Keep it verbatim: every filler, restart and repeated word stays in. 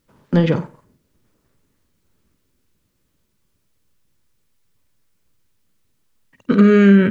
那种。嗯。